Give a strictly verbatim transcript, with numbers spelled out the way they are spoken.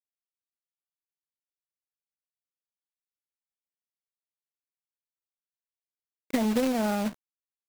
肯定啊。